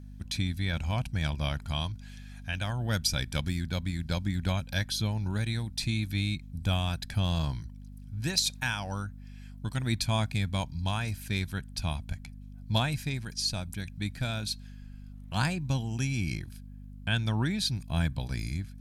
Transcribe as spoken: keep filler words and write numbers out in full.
T V at hotmail dot com, and our website, w w w dot x zone radio t v dot com. This hour, we're going to be talking about my favorite topic, my favorite subject, because I believe, and the reason I believe